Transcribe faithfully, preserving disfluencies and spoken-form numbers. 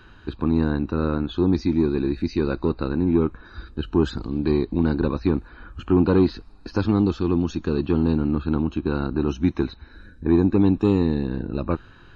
exponía entrada en su domicilio del edificio Dakota de New York después de una grabación. Os preguntaréis, ¿está sonando solo música de John Lennon, no suena música de los Beatles? Evidentemente, la parte